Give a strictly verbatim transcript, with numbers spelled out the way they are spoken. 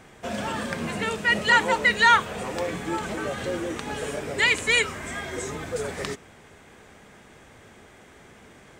Qu'est-ce que vous faites là? Sortez de là! Viens ici!